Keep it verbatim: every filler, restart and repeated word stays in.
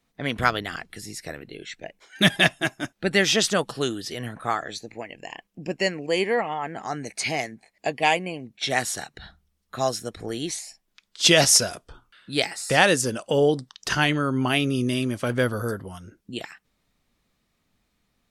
I mean, probably not, because he's kind of a douche, but... but there's just no clues in her car is the point of that. But then later on, on the tenth, a guy named Jessup calls the police. Jessup? Yes. That is an old-timer, miney name if I've ever heard one. Yeah.